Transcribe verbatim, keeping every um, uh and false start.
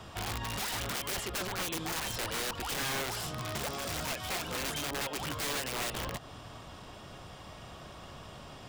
I guess it doesn't really matter here because, quite frankly, there's not a lot we can do anyway.